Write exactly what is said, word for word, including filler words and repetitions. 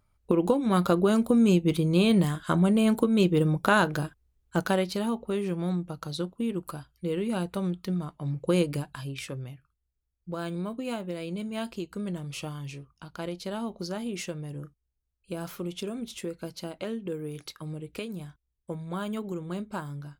Kuruga omu mwaka gw'enkumi ibiri n'ena hamwe n'enkumi ibiri mukaaga hakarekeraho kwejuma omu mpaka z'okwiruka reero yata omutima omu kwega ah'ishomero. Bwanyuma obu yabaire aine emyaka ikumi na mushanju akarekeraho kuza ah'ishomero, yafurukira omu kicweka kya Eldoret omuri Kenya omu mwanya ogurimu empanga